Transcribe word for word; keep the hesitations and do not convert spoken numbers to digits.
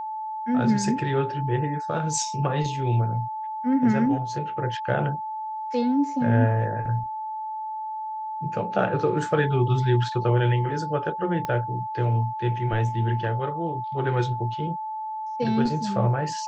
Às vezes você Uhum. cria outro e-mail e faz mais de uma, né? Mas é Uhum. bom sempre praticar, né? Sim, sim. Então tá, eu, tô- eu te falei do- dos livros que eu estava lendo em inglês, eu vou até aproveitar que eu tenho um tempinho mais livre aqui agora, eu vou, vou ler mais um pouquinho e depois Sim, a gente se fala sim. mais.